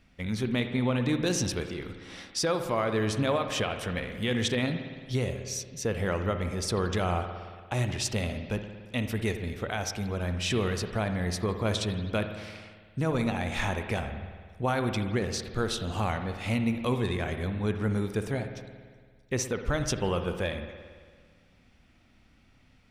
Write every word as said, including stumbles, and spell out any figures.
Things would make me want to do business with you. So far, there's no upshot for me. You understand? Yes, said Harold, rubbing his sore jaw. I understand, but, and forgive me for asking what I'm sure is a primary school question, but knowing I had a gun, why would you risk personal harm if handing over the item would remove the threat? It's the principle of the thing.